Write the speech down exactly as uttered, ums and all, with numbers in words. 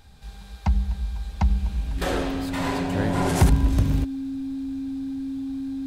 Just concentrate.